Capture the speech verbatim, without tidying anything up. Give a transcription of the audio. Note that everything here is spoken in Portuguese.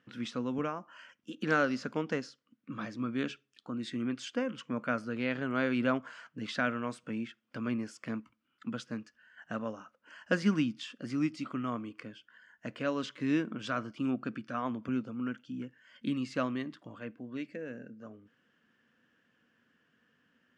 ponto de vista laboral, e, e nada disso acontece. Mais uma vez, condicionamentos externos, como é o caso da guerra, não é? Irão deixar o nosso país também nesse campo bastante abalado. As elites, as elites económicas, aquelas que já detinham o capital no período da monarquia, inicialmente, com a República, dão